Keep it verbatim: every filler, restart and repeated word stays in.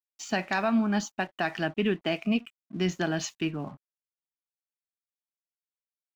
s'acaba amb un espectacle pirotècnic des de l'espigó.